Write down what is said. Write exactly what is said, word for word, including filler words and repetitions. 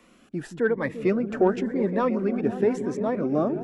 You've stirred up my feeling, tortured me, and now you leave me to face this night alone?